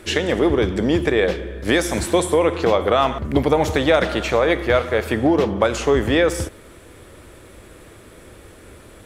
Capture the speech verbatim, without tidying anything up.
Решение выбрать Дмитрия весом сто сорок килограмм. Ну, потому что яркий человек, яркая фигура, большой вес.